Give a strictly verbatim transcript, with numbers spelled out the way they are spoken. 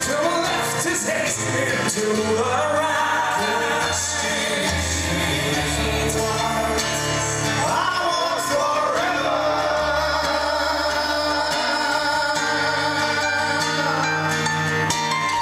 To the left is hasting, to the right.